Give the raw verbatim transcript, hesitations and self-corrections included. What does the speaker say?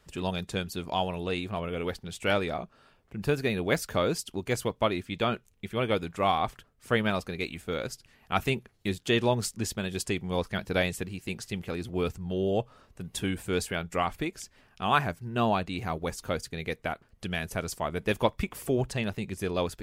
Geelong in terms of I want to leave and I want to go to Western Australia. But in terms of getting to West Coast, well, guess what, buddy? If you don't, if you want to go to the draft, Fremantle's going to get you first. And I think Geelong's list manager Stephen Wells came out today and said he thinks Tim Kelly is worth more than two first-round draft picks. And I have no idea how West Coast are going to get that demand satisfied. They've got pick fourteen, I think, is their lowest